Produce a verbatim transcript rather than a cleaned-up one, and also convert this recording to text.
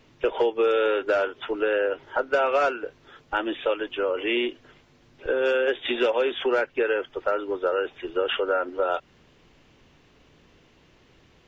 که خب در طول حداقل همین سال جاری استیضاح‌های صورت گرفت و از وزرا استیضاح شدند و